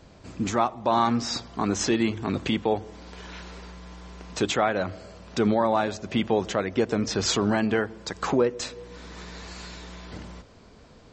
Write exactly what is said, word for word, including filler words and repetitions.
drop bombs on the city, on the people, to try to demoralize the people, to try to get them to surrender, to quit.